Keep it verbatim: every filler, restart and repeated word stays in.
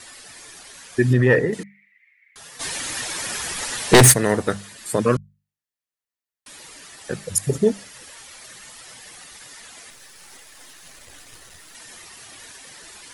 تبني بيها ايه؟ ايه السونار ده؟ سونار السخن؟